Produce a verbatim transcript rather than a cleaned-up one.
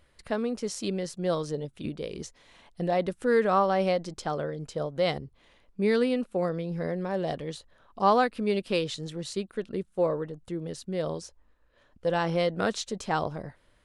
coming to see Miss Mills in a few days, and I deferred all I had to tell her until then, merely informing her in my letters — all our communications were secretly forwarded through Miss Mills — that I had much to tell her.